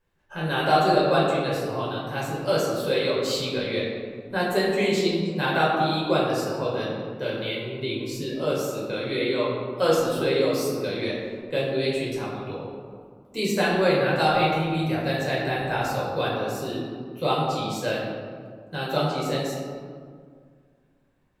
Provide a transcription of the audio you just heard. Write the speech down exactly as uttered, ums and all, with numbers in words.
他拿到这个冠军的时候呢，他是二十岁又七个月。那曾俊欣拿到第一冠的时候的的年龄是二十个月又二十岁又四个月，跟 U H 差不多。第三位拿到 A T P 挑战赛单打首冠的是庄吉生。那庄吉生是